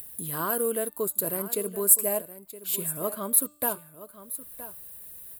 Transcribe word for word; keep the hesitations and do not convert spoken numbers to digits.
ह्या रोलर कोस्टरांचेर बसल्यार शेळो घाम सुट्टा.